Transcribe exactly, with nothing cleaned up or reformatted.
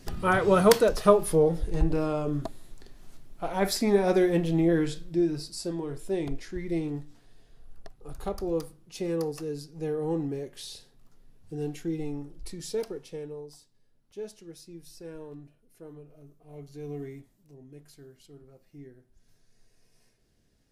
All right, well, I hope that's helpful. And um, I've seen other engineers do this similar thing, treating a couple of channels as their own mix and then treating two separate channels just to receive sound from an auxiliary little mixer sort of up here.